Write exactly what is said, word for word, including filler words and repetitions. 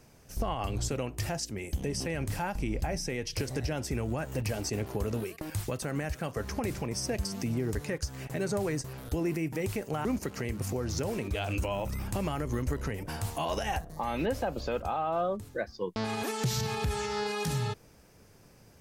thong, so don't test me. They say I'm cocky. I say it's just the John Cena what? The John Cena quote of the week. What's our match count for twenty twenty-six, the year of the kicks? And as always, we'll leave a vacant lot room for cream before zoning got involved. Amount of room for cream. All that on this episode of Wrestled.